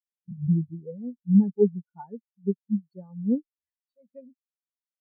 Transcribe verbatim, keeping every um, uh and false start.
bubuie, nu mai poți de cald, deschizi geamul și ai pierdut